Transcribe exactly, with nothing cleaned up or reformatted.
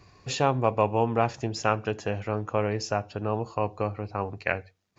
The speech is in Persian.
داشتم و بابام رفتیم سمت تهران کارای ثبت نام خوابگاه رو تموم کردیم.